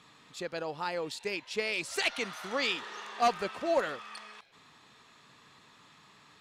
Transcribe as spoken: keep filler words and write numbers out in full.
Chip at Ohio State. Chase, second three of the quarter.